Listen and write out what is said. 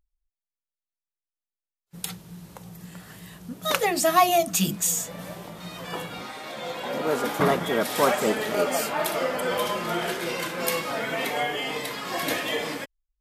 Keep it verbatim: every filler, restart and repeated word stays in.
Mother's Eye Antiques. He was a collector of portrait plates.